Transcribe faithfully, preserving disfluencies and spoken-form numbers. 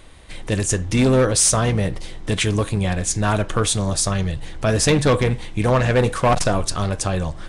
that it's a dealer assignment that you're looking at. It's not a personal assignment. By the same token, you don't want to have any crossouts on a title.